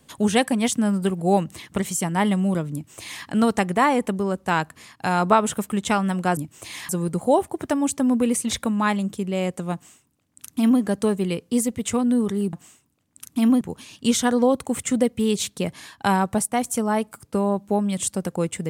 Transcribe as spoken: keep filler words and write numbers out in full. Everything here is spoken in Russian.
уже, конечно, на другом профессиональном уровне. Но тогда это было так. Бабушка включала нам газовую духовку, потому что мы были слишком маленькие для этого. И мы готовили и запеченную рыбу, и мы и шарлотку в чудо-печке. Поставьте лайк, кто помнит, что такое чудо-печка.